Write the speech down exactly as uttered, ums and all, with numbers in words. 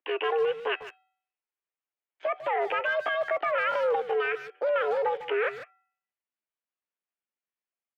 かかりました。ちょっと伺いたいことがあるんですが、今いいですか？